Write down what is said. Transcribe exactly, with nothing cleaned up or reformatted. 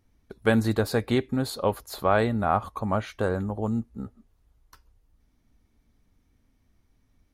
wenn Sie das Ergebnis auf zwei Nachkommastellen runden.